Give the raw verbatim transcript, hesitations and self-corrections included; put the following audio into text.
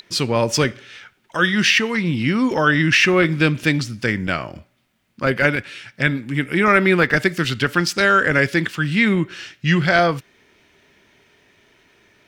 so well. It's like, are you showing you, or are you showing them things that they know? Like, I, and you know, you know what I mean? Like, I think there's a difference there. And I think for you, you have,